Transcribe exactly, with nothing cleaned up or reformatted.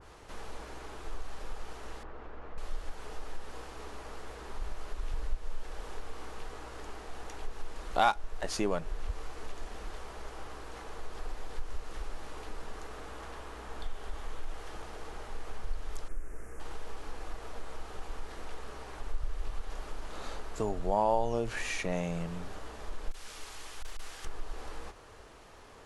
Ah, I see one. The wall of shame.